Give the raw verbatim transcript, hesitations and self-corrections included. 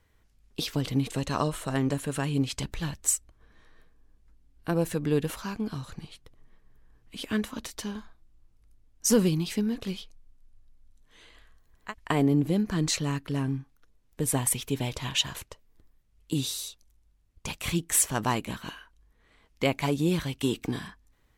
Ich wollte nicht weiter auffallen, dafür war hier nicht der Platz. Aber für blöde Fragen auch nicht. Ich antwortete, so wenig wie möglich. Einen Wimpernschlag lang besaß ich die Weltherrschaft. Ich, der Kriegsverweigerer, der Karrieregegner,